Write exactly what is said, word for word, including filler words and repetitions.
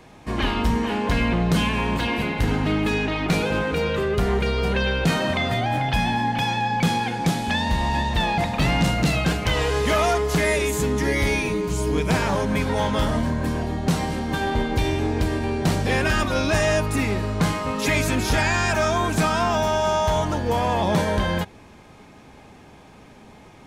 You're chasing dreams without me, woman, and I'm left here chasing shadows on the wall.